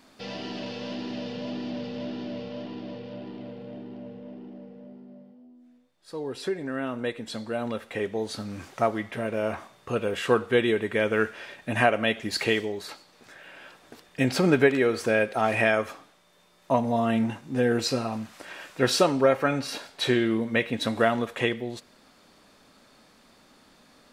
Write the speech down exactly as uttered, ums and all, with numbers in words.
So we're sitting around making some ground lift cables and thought we'd try to put a short video together on how to make these cables. In some of the videos that I have online, there's um, there's some reference to making some ground lift cables.